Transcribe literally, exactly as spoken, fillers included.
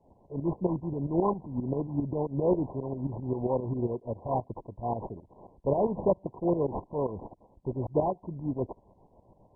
and this may be the norm for you. Maybe you don't know that you're only using your water heater at, at half its capacity. But I would check the coils first, because that could be what's